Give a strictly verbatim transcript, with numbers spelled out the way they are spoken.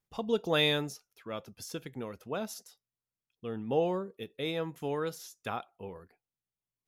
public lands throughout the Pacific Northwest. Learn more at a m forests dot org.